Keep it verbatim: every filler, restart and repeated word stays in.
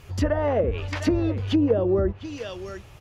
Today, Team Kia, where Kia, where